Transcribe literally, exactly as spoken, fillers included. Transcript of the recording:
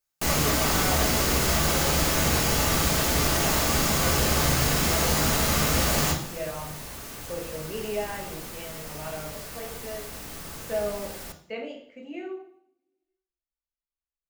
get on social media, you've been in a lot of other places. So, Demi, could you